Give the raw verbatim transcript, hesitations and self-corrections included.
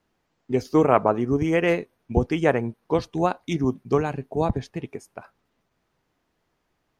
Gezurra badirudi ere, botilaren kostua hiru dolarrekoa besterik ez da.